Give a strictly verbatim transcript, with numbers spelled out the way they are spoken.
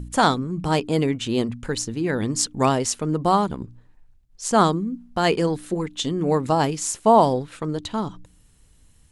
Some, by energy and perseverance, rise from the bottom. Some, by ill fortune or vice, fall from the top.